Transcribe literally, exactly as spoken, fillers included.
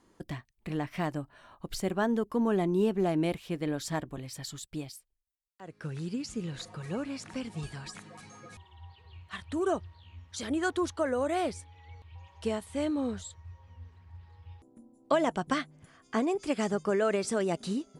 relajado, observando cómo la niebla emerge de los árboles a sus pies. Arcoíris y los colores perdidos. ¡Arturo! ¡Se han ido tus colores! ¿Qué hacemos? Hola, papá. ¿Han entregado colores hoy aquí?